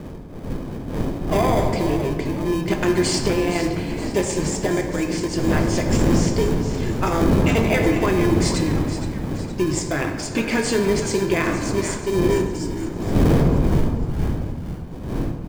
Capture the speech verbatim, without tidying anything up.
All Canadian people need to understand the systemic racism that's existing, um, and everyone needs to know these facts because they're missing gaps, missing links.